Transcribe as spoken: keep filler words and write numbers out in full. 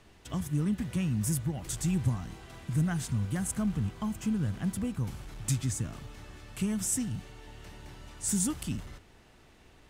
of the Olympic Games is brought to you by the National Gas Company of Trinidad and Tobago, Digicel, K F C, Suzuki,